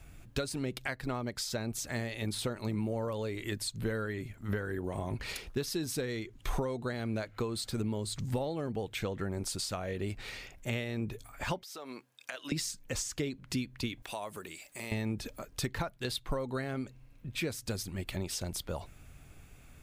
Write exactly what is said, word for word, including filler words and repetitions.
doesn't make economic sense, and, and certainly morally it's very, very wrong. This is a program that goes to the most vulnerable children in society and helps them at least escape deep, deep poverty. And uh, to cut this program just doesn't make any sense, Bill.